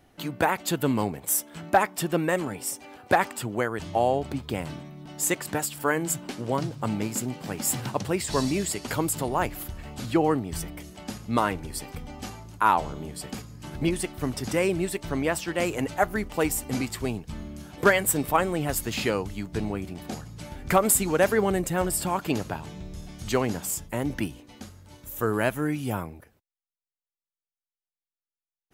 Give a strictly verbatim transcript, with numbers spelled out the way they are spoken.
You back to the moments, back to the memories, back to where it all began. Six best friends, one amazing place. A place where music comes to life. Your music, my music, our music. Music from today, music from yesterday, and every place in between. Branson finally has the show you've been waiting for. Come see what everyone in town is talking about. Join us and be forever young.